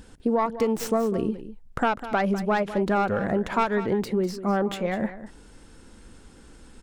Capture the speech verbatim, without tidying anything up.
He walked in slowly, propped by his wife and daughter, and tottered into his armchair.